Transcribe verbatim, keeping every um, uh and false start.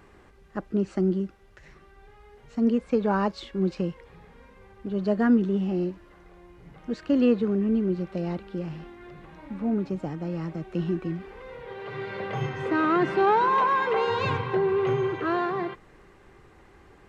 अपनी संगीत संगीत से जो आज मुझे जो जगह मिली है, उसके लिए जो उन्होंने मुझे तैयार किया है, वो मुझे ज़्यादा याद आते हैं दिन। सांसों में तुम